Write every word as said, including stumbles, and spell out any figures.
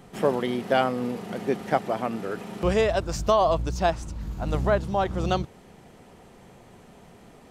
Probably done a good couple of hundred. We're here at the start of the test and the red micros are number